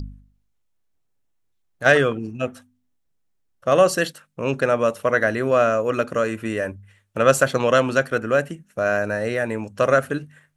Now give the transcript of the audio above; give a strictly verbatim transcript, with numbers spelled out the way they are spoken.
ايوه بالظبط. خلاص قشطة، ممكن ابقى اتفرج عليه واقول لك رأيي فيه يعني. انا بس عشان ورايا مذاكرة دلوقتي، فانا ايه يعني مضطر اقفل.